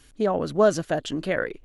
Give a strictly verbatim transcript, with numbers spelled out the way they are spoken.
He always was a fetch and carry.